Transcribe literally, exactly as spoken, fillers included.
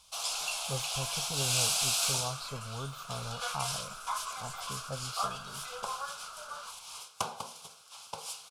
was particular note is the loss of word final I after heavy syllables.